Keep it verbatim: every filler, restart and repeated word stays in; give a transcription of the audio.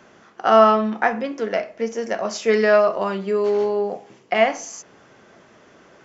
um I've been to like places like Australia or U S